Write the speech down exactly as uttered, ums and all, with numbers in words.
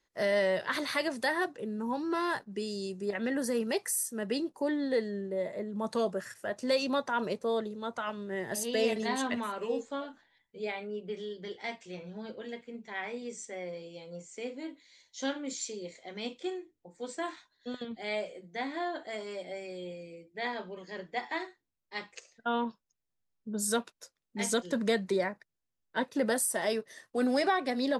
آه، احلى حاجه في دهب ان هما بي بيعملوا زي ميكس ما بين كل ال- المطابخ، فتلاقي مطعم ايطالي، مطعم هي اسباني، مش دهب عارف ايه. معروفة يعني بال... بالأكل. يعني هو يقول لك أنت عايز آه، يعني تسافر شرم الشيخ أماكن وفسح، امم. آه، دهب آه، آه، دهب والغردقة أكل. اه، بالظبط بالظبط أكل. بجد يعني. اكل بس، ايوه. ونويبع جميله